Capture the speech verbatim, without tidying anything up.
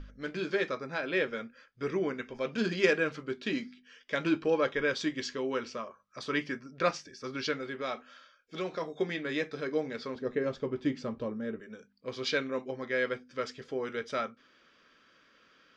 Men du vet att den här eleven, beroende på vad du ger den för betyg, kan du påverka deras psykiska ohälsa. Alltså riktigt drastiskt. Alltså du känner typ där. För de kanske kommer in med jättehög ångest. Så de ska, okej okay, jag ska ha betygssamtal med Edvin nu. Och så känner de, oh my god jag vet inte vad jag ska få. Du vet så här.